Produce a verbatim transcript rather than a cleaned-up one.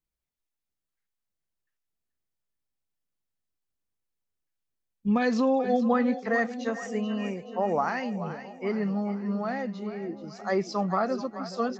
Mas o, o Minecraft, assim, online, ele não, não é de. Aí são várias opções